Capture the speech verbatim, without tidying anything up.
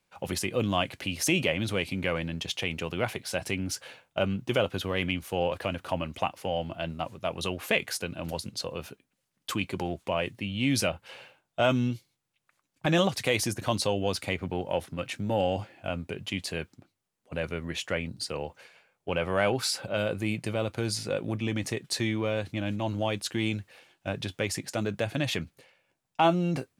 Obviously, unlike P C games where you can go in and just change all the graphics settings, um, developers were aiming for a kind of common platform, and that that was all fixed and, and wasn't sort of tweakable by the user. Um, and in a lot of cases, the console was capable of much more, um, but due to whatever restraints or whatever else, uh, the developers uh, would limit it to uh, you know non-widescreen, uh, just basic standard definition. And